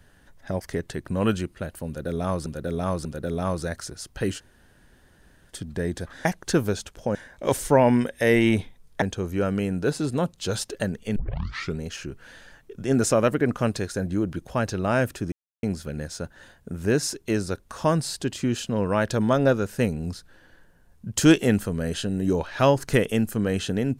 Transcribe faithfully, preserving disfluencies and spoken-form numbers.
healthcare technology platform that allows that allows that allows access patient to data. Activist point from a point of view, I mean, this is not just an international issue. In the South African context, and you would be quite alive to these things, Vanessa, this is a constitutional right, among other things, to information, your healthcare information in